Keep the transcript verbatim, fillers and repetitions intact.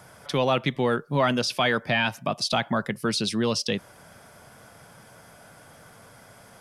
to a lot of people who are, who are on this FIRE path about the stock market versus real estate.